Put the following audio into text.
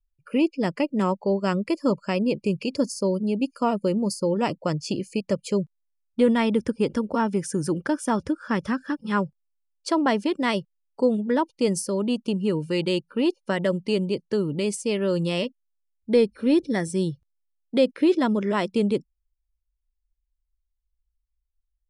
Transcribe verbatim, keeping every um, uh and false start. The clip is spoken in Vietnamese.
Grid là cách nó cố gắng kết hợp khái niệm tiền kỹ thuật số như Bitcoin với một số loại quản trị phi tập trung. Điều này được thực hiện thông qua việc sử dụng các giao thức khai thác khác nhau. Trong bài viết này, cùng blog tiền số đi tìm hiểu về Decred và đồng tiền điện tử đê xê rờ nhé. Decred là gì? Decred là một loại tiền điện